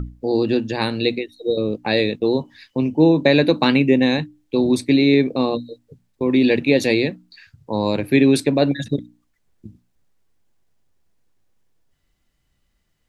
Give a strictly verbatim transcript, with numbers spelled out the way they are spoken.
वो जो धान लेके सब आए तो उनको पहले तो पानी देना है। तो उसके लिए अ, थोड़ी लड़कियां चाहिए। और फिर उसके बाद मैं सोच।